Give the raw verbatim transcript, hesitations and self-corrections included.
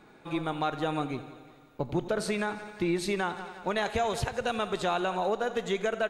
मैं मर जावांगी। वो पुत्र सी ना धी सी ना, उन्हें आख्या हो सकता मैं बचा लवां, ओहदा ते जिगर दा